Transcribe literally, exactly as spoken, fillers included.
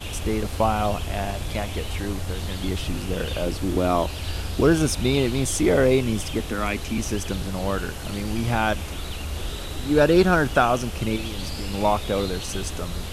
data file and can't get through. There's going to be issues there as well. What does this mean? It means C R A needs to get their I T systems in order. I mean, we had you had eight hundred thousand Canadians being locked out of their system